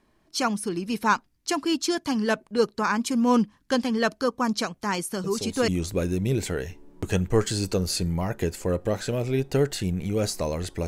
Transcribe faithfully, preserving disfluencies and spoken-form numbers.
trong xử lý vi phạm. Trong khi chưa thành lập được tòa án chuyên môn, cần thành lập cơ quan trọng tài sở hữu trí tuệ. You can purchase it on the S I M market for approximately thirteen U S dollars plus